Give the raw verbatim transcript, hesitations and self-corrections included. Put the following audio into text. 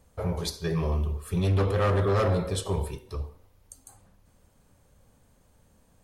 la conquista del mondo, finendo però regolarmente sconfitto.